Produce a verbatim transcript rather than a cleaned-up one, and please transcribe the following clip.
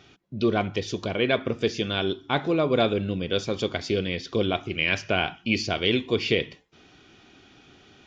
Durante su carrera profesional ha colaborado en numerosas ocasiones con la cineasta Isabel Coixet.